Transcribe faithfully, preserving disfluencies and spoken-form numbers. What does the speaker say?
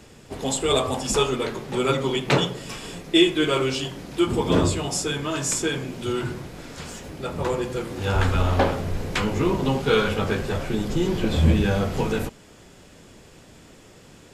Pour construire l'apprentissage de l'algorithmie et de la logique de programmation en C M un et C M deux. La parole est à vous. Bien, ben, bonjour, donc, euh, je m'appelle Pierre Chonikin, je suis euh, prof d'informatique.